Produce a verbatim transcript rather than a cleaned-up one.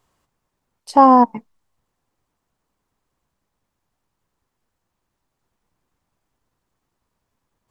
ใช่